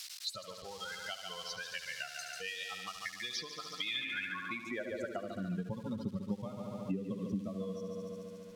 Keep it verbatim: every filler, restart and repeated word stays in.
estado por Carlos Herrera. Eh, al margen de eso, también hay noticias destacadas en el deporte, en la Supercopa y otros resultados